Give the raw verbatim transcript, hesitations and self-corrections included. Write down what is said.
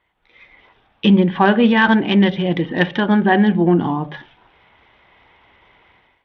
In den Folgejahren änderte er des Öfteren seinen Wohnort.